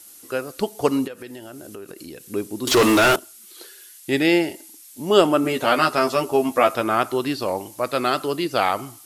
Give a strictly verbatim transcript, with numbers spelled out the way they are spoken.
ก็ทุกคนจะเป็นอย่างนั้นโดยละเอียดโดยปุถุชนนะทีนี้เมื่อมันมีฐานะทางสังคมปรารถนาตัวที่สองปรารถนาตัวที่สาม